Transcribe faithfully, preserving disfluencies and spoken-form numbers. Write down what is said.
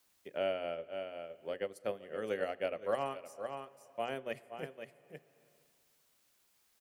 Uh, uh, like I was telling you earlier, I got a Bronx. Bronx. Finally, finally.